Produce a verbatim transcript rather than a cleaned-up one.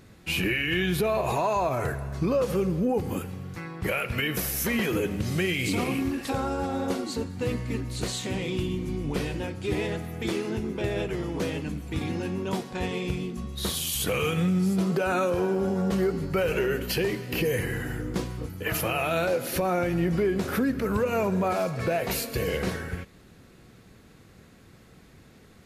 She's a hard-loving woman, got me feeling me. Sometimes I think it's a shame when I get feeling better when I'm feeling no pain. Sundown, you better take care if I find you've been creeping around my back stair.